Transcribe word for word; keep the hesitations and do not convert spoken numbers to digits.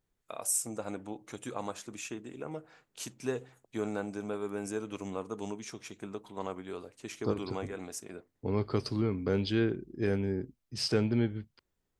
Aslında hani bu kötü amaçlı bir şey değil ama kitle yönlendirme ve benzeri durumlarda bunu birçok şekilde kullanabiliyorlar. Keşke bu Tabii duruma tabii. gelmeseydi. Ona katılıyorum. Bence yani istendi mi bir